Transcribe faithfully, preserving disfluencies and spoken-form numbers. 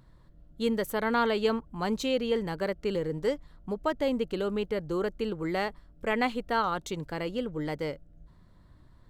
இந்த சரணாலயம் மஞ்சேரியல் நகரத்திலிருந்து முப்பத்தைந்து கிலோமீட்டர் தூரத்தில் உள்ள பிரணஹிதா ஆற்றின் கரையில் உள்ளது.